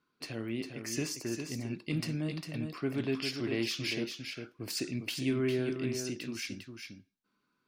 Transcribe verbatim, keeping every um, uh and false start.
Terry existed in an intimate and privileged relationship with the imperial institution.